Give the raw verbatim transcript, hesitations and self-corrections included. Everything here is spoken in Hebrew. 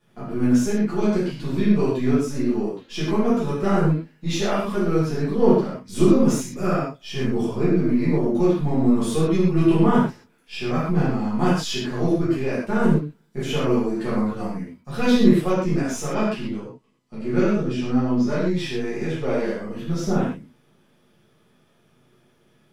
ומנסה לקרוא את הכיתובים באותיות זעירות, שכל מטרתן היא שאף אחד לא יוצא לקרוא אותם. זו גם הסיבה שהם בוחרים במילים ארוכות כמו מונוסודיום גלוטומט, שרק מהמאמץ שכרוך בקריאתן אפשר להוריד כמה גרמים. אחרי שנפרדתי מעשרה קילו, הגברת הראשונה רמזה לי שיש בעיה במכנסיים.